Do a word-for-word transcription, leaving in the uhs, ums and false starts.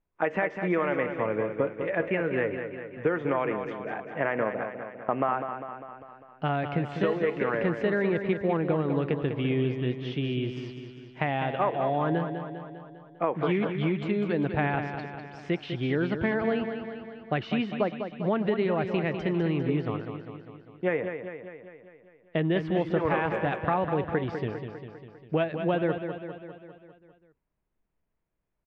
I texted you and I made fun of it, but at the end of the day, there's an audience for that, and I know that. I'm not uh, consider so ignorant. Considering if people want to go and look at the views that she's had oh. on oh, you, sure. YouTube in the past six years, apparently, like she's like one video I seen had ten million views on it. Yeah, yeah. And this will surpass that probably pretty soon. Whether